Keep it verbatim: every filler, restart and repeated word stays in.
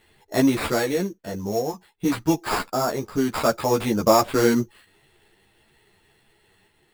and The Australian, and more. His books uh, include Psychology in the Bathroom,